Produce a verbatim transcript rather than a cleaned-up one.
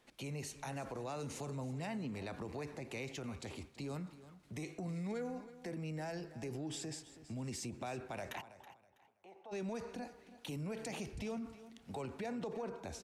quienes han aprobado en forma unánime la propuesta que ha hecho nuestra gestión de un nuevo terminal de buses municipal para acá. Esto demuestra que en nuestra gestión, golpeando puertas